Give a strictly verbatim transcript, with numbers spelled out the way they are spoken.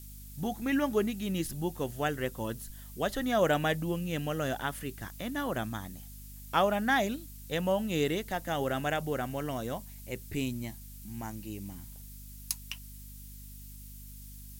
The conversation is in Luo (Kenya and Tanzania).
Buk miluongo ni Guinness Book of World Records wacho ni aora maduong'ie moloyo Afrika en aora mane? Aora Nile ema ong'ere kaka aora marabora moloyo e piny mangima.